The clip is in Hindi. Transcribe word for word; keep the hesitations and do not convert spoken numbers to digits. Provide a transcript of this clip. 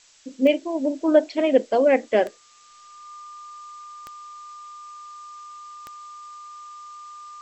मेरे को बिल्कुल अच्छा नहीं लगता वो एक्टर।